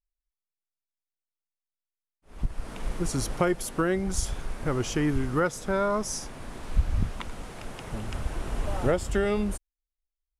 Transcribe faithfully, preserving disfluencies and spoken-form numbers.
This is Pipe Springs. Have a shaded rest house, restrooms.